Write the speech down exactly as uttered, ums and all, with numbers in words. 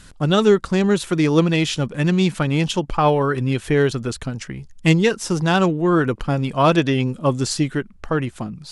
Another clamors for the elimination of enemy financial power in the affairs of this country, and yet says not a word upon the auditing of the secret party funds.